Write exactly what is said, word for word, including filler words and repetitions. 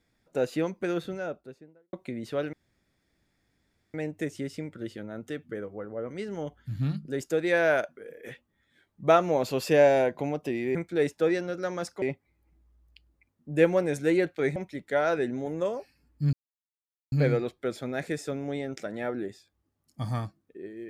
adaptación, pero es una adaptación de algo que visualmente sí es impresionante, pero vuelvo a lo mismo. Uh-huh. La historia, eh, vamos, o sea, ¿cómo te digo? La historia no es la más co- Demon Slayer, por ejemplo, complicada del mundo, uh-huh. pero los personajes son muy entrañables. Ajá. Uh-huh. Eh,